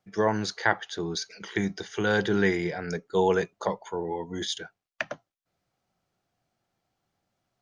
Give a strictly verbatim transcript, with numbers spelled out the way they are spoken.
Bronze capitals include the fleur-de-lis and the Gallic cockerel or rooster.